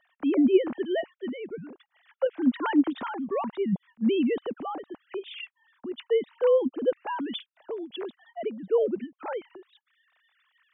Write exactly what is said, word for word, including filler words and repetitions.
The Indians had left the neighborhood, but from time to time brought in meager supplies of fish, which they sold to the famished soldiers at exorbitant prices.